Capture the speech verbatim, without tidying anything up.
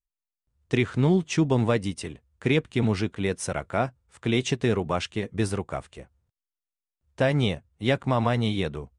Тряхнул чубом водитель, крепкий мужик лет сорока, в клетчатой рубашке без рукавки. Та не, я к мамане еду,